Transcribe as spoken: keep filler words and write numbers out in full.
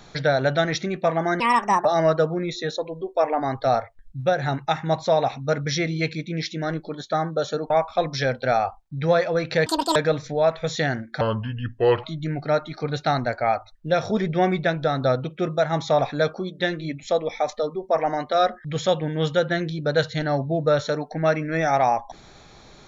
لە دانیشتنی پەرلەمانی عێراقدا بە ئامادەبوونی سێسەد و دوو پەرلەمانتار بەرهەم ئەحمەد ساڵح بربژێری یەکێتی نیشتیمانی کوردستان بە سەرۆک هەڵبژێردرا دوای ئەوەی کە لەگەڵ فواد حوسێن کاندیدی پارتی دیموکراتی کوردستان دەکات. لە خوری دوامی دەنگداندا دکتۆر بەرهەم ساڵح لە کوی دەنگی دووسەد و هەفتاد و دوو پەرلەمانتار دووسەد و نۆزدە دەنگی بەدەست هێنا و بوو بە سەرۆککوماری نوێی عێراق.